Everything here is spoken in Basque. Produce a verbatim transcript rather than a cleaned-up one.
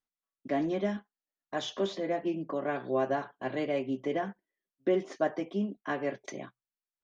Gainera, askoz eraginkorragoa da harrera egitera beltz batekin agertzea.